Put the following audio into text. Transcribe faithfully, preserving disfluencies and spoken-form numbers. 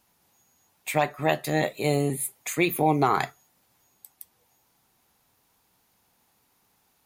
Triquetra is trefoil knot.